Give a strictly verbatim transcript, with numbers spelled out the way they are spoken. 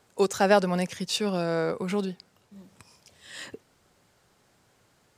au travers de mon écriture euh, aujourd'hui.